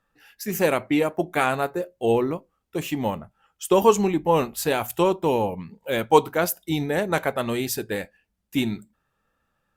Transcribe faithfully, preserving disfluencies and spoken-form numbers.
στη θεραπεία που κάνατε όλο το χειμώνα. Στόχος μου λοιπόν σε αυτό το ε, podcast είναι να κατανοήσετε την